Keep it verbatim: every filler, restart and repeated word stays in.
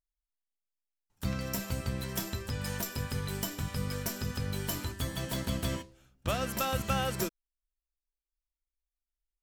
Buzz, buzz, buzz,